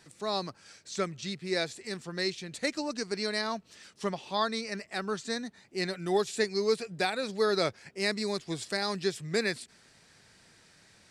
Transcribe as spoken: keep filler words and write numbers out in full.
from some G P S information. Take a look at video now from Harney and Emerson in North Saint Louis. That is where the ambulance was found just minutes